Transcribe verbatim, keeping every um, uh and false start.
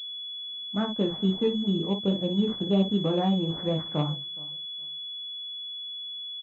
Marcus recently opened a new spaghetti bolognese restaurant.